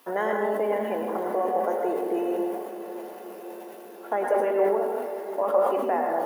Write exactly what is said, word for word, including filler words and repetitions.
หน้านี้ก็ยังเห็นทำตัวปกติดีใครจะไปรู้ว่าเขาคิดแบบนั้น